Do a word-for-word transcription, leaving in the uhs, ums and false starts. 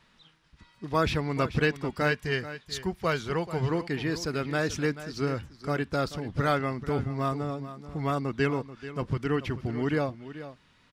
vašemu napredku, kajti skupaj z roko v roki že sedemnajst let z Karitasom upravljam to humano, humano delo na področju Pomurja.